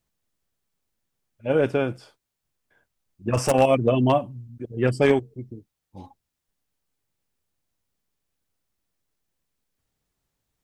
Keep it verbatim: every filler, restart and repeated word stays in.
Evet, evet. Yasa vardı ama yasa yoktu.